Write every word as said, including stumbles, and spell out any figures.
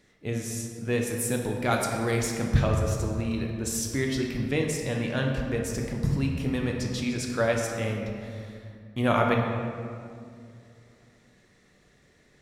is this. It's simple. God's grace compels us to lead the spiritually convinced and the unconvinced to complete commitment to Jesus Christ. And, you know, I've been